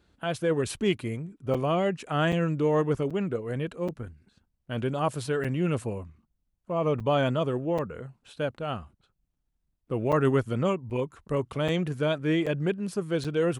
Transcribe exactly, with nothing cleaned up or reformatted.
As they were speaking, the large iron door with a window in it opened, and an officer in uniform, followed by another warder, stepped out. The warder with the notebook proclaimed that the admittance of visitors